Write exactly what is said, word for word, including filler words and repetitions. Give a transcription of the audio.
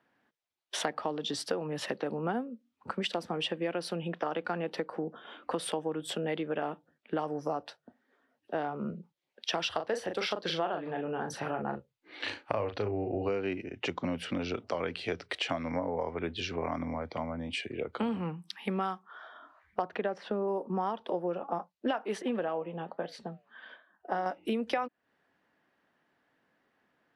psychologist-ը, ում ես հետևում եմ, միշտ ասում եմ, մինչև երեսունհինգ տարեկան, եթե քո քո սովորությունների վրա լավ ու վատ չաշխատես, հետո շատ դժվար է լինելու նրանց հեռանալ։ Հա, որտեղ ուղեղի ճկունությունը տարեքի հետ քչանում է ու ավելի դժվարանում այդ ամեն ինչը իրականում։ Հիմա պատկերացրու մարդ, ով որ լավ, ես ին վրա օրինակ վերցնեմ։ Իմ կյանք